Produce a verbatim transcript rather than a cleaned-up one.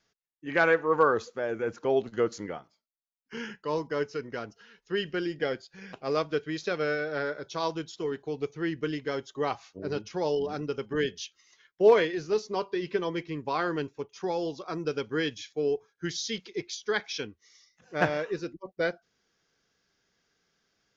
You got it reversed. That's gold, goats, and guns. Gold, goats, and guns. Three Billy Goats. I love that. We used to have a, a childhood story called The Three Billy Goats Gruff mm-hmm. and a troll under the bridge. Boy, is this not the economic environment for trolls under the bridge for who seek extraction? Uh, is it not that?